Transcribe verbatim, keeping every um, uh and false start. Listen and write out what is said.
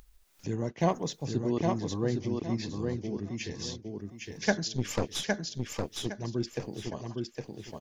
There are countless possibilities, countless of arranging pieces of a board of chess. What happens to be false? What happens to be false? Number is definitely fine. Number is definitely fine.